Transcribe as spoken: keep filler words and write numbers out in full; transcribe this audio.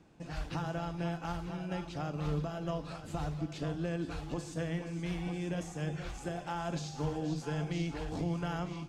حرم امن کربلا فدکل حسین میرسه ز عرش روزه میخونم